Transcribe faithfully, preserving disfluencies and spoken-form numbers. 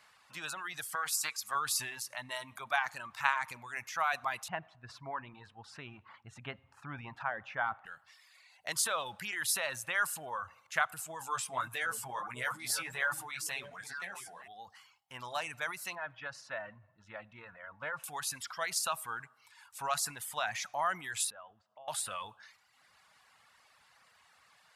do is I'm going to read the first six verses and then go back and unpack, and we're going to try, my attempt this morning is, we'll see, is to get through the entire chapter. And so Peter says, therefore, chapter four, verse one, therefore, whenever you see a therefore, you say, what is it there for? Well, in light of everything I've just said, is the idea there. Therefore, since Christ suffered for us in the flesh, arm yourselves also